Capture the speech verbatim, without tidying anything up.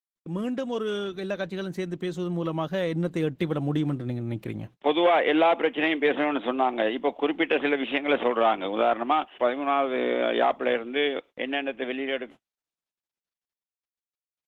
மீண்டும் ஒரு எல்லா கட்சிகளும் சேர்ந்து பேசுவதன் மூலமாக என்னத்தை எட்டிவிட முடியும் என்று நீங்க நினைக்கிறீங்க? பொதுவா எல்லா பிரச்சனையும் பேசணும்னு சொன்னாங்க. இப்ப குறிப்பிட்ட சில விஷயங்களை சொல்றாங்க. உதாரணமா பதிமூணாவது யாப்ல இருந்து என்னென்னத்தை வெளியிட